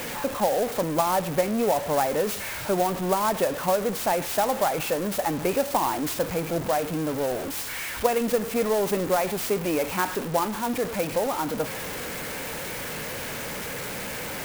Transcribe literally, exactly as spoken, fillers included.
The call from large venue operators who want larger COVID-safe celebrations and bigger fines for people breaking the rules. Weddings and funerals in Greater Sydney are capped at one hundred people under the